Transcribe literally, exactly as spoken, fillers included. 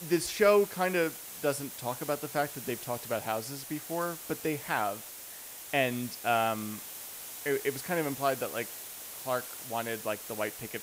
this show kind of doesn't talk about the fact that they've talked about houses before, but they have. And um, it, it was kind of implied that, like, Clark wanted, like, the white picket